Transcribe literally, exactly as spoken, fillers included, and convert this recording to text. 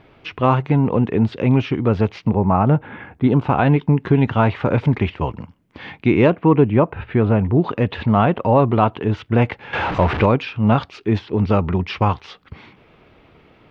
sprachigen und ins Englische übersetzten Romane, die im Vereinigten Königreich veröffentlicht wurden. Geehrt wurde Diop für sein Buch At Night All Blood is Black, auf Deutsch Nachts ist unser Blut schwarz.